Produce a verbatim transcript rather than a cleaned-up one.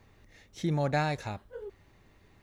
คีโมได้ครับ